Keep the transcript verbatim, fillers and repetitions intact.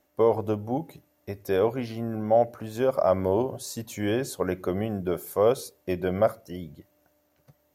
Port-de-Bouc était originellement plusieurs hameaux situés sur les communes de Fos et de Martigues.